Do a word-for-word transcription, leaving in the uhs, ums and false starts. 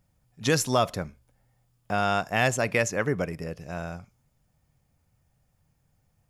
Just loved him, uh, as I guess everybody did. Uh,